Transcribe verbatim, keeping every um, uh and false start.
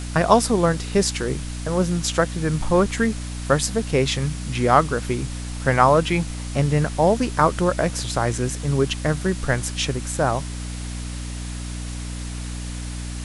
I also learned history and was instructed in poetry, versification, geography, chronology, and in all the outdoor exercises in which every prince should excel.